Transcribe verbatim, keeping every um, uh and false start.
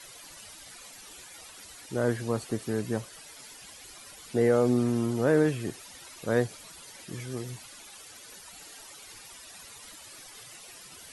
Là, je vois ce que tu veux dire. Mais, euh, ouais, ouais, je... Ouais. Je...